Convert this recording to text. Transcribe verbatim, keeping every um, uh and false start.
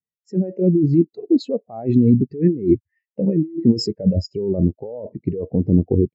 você vai traduzir toda a sua página aí do teu e-mail. Então, o e-mail que você cadastrou lá no Copy, criou a conta na corretora,